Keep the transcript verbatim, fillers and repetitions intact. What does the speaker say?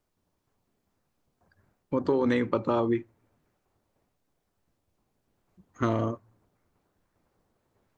वो तो नहीं पता अभी। हाँ।